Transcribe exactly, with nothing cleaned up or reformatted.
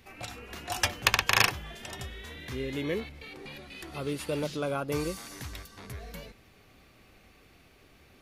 ये एलिमेंट, अभी इसका नट लगा देंगे।